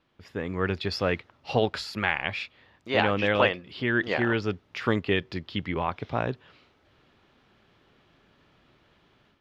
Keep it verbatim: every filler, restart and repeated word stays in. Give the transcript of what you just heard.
thing where it's just like Hulk smash. Yeah, you know, and they're playing, like, here, yeah. here is a trinket to keep you occupied.